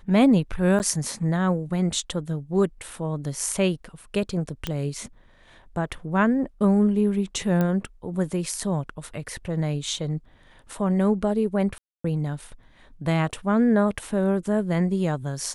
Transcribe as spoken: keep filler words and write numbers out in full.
Many persons now went to the wood for the sake of getting the place, but one only returned with a sort of explanation, for nobody went far enough, that one not further than the others.